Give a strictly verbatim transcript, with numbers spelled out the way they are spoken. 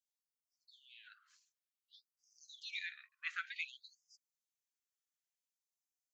de esa película.